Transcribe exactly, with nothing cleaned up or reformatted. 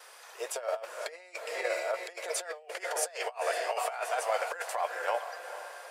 it's a big, uh, a big concern. People say, well, they can go fast. That's why the British problem, you know.